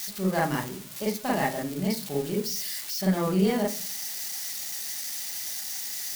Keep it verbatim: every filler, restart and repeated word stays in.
El programari és pagat amb diners públics, se n'hauria de